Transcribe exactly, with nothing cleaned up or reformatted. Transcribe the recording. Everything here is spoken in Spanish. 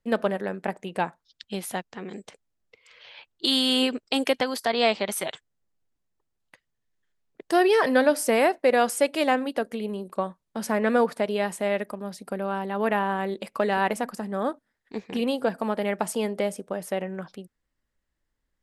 no ponerlo en práctica. Exactamente. ¿Y en qué te gustaría ejercer? Todavía no lo sé, pero sé que el ámbito clínico, o sea, no me gustaría ser como psicóloga laboral, escolar, esas cosas no. Ujú. Clínico es como tener pacientes y puede ser en un hospital